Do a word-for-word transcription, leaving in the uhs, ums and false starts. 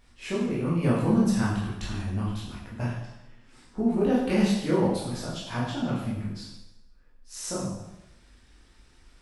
Surely only a woman's hand could tie a knot like that. Who would have guessed yours were such agile fingers? So,